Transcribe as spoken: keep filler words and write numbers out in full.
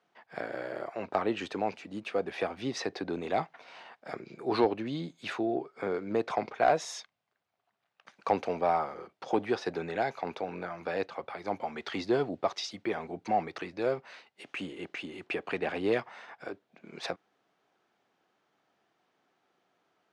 Heu, on parlait justement, tu dis, tu vois, de faire vivre cette donnée-là. Hem, aujourd'hui, il faut, heu, mettre en place, quand on va, heu, produire ces données-là, quand on a on va être, par exemple, en maîtrise d'œuvre ou participer à un groupement en maîtrise d'œuvre et puis et puis et puis après derrière, heu, ça